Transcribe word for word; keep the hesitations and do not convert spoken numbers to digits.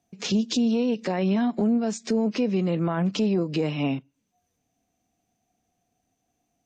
थी कि ये इकाइयां उन वस्तुओं के विनिर्माण के योग्य हैं